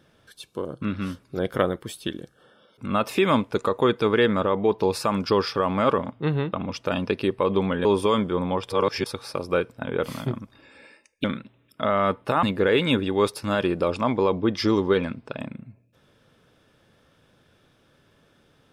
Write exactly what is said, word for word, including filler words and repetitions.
типа, угу. на экраны пустили. Над фильмом-то какое-то время работал сам Джордж Ромеро, угу. потому что они такие подумали, зомби, он может в расчетах создать, наверное. И, а, там героиней в его сценарии должна была быть Джилл Валентайн.